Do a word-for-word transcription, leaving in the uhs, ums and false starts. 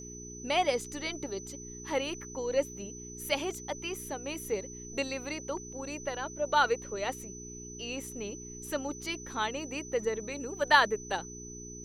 ਮੈਂ ਰੈਸਟੋਰੈਂਟ ਵਿੱਚ ਹਰੇਕ ਕੋਰਸ ਦੀ ਸਹਿਜ ਅਤੇ ਸਮੇਂ ਸਿਰ ਡਿਲੀਵਰੀ ਤੋਂ ਪੂਰੀ ਤਰ੍ਹਾਂ ਪ੍ਰਭਾਵਿਤ ਹੋਇਆ ਸੀ। ਇਸ ਨੇ ਸਮੁੱਚੇ ਖਾਣੇ ਦੇ ਤਜਰਬੇ ਨੂੰ ਵਧਾ ਦਿੱਤਾ।